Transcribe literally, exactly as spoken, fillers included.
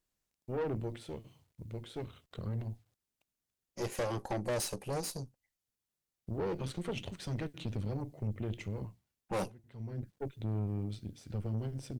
Ouais, le boxeur. Le boxeur, carrément. Et faire un combat à sa place? Ouais, parce qu'en fait, je trouve que c'est un gars qui était vraiment complet, tu vois. Ouais. Avec un mindset de. c'est- c'est- Il avait un mindset